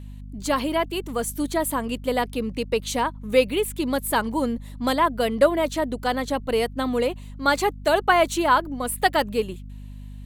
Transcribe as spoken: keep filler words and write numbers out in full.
जाहिरातीत वस्तूच्या सांगितलेल्या किंमतीपेक्षा वेगळीच किंमत सांगून मला गंडवण्याच्या दुकानाच्या प्रयत्नामुळे माझ्या तळपायाची आग मस्तकात गेली.